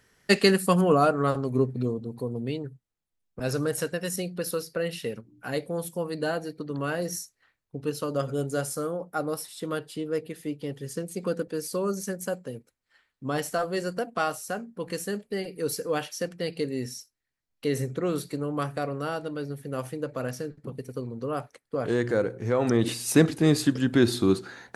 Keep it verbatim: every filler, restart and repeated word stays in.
Aquele formulário lá no grupo do, do condomínio, mais ou menos setenta e cinco pessoas preencheram. Aí com os convidados e tudo mais, com o pessoal da organização, a nossa estimativa é que fique entre cento e cinquenta pessoas e cento e setenta. Mas talvez até passe, sabe? Porque sempre tem, eu, se- eu acho que sempre tem aqueles, aqueles intrusos que não marcaram nada, mas no final fim aparecendo porque tá todo mundo lá. O que tu acha? É, cara, realmente, sempre tem esse tipo de pessoas.